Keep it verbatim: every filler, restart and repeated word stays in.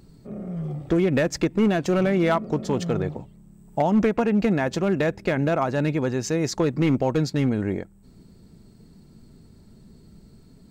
तो ये डेथ्स कितनी नेचुरल है ये आप खुद सोच कर देखो। ऑन पेपर इनके नेचुरल डेथ के अंडर आ जाने की वजह से इसको इतनी इंपॉर्टेंस नहीं मिल रही है।